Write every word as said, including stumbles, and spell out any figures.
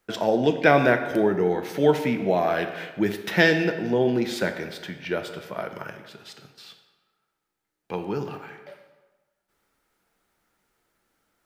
I'll look down that corridor, four feet wide, with ten lonely seconds to justify my existence. But will I?